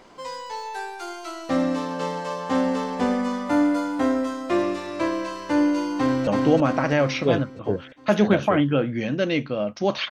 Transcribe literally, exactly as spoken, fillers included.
多嘛，大家要吃饭的时候，他就会放一个圆的那个桌台，